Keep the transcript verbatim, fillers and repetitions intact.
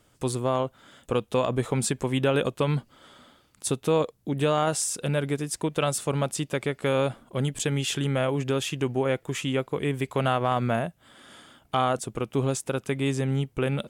pozval proto, abychom si povídali o tom, co to udělá s energetickou transformací, tak jak o ní přemýšlíme už delší dobu a jak už ji jako i vykonáváme a co pro tuhle strategii zemní plyn